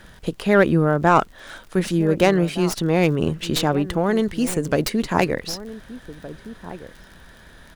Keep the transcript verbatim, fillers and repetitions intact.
Take care what you are about, for if you again refuse to marry me, she shall be torn in pieces by two tigers.